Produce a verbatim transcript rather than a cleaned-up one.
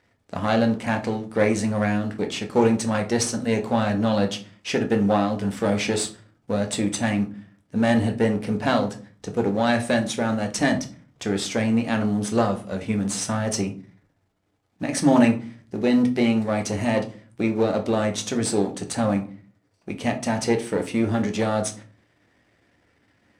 The Highland cattle grazing around, which according to my distantly acquired knowledge should have been wild and ferocious, were too tame. The men had been compelled to put a wire fence round their tent to restrain the animals' love of human society. Next morning, the wind being right ahead, we were obliged to resort to towing. We kept at it for a few hundred yards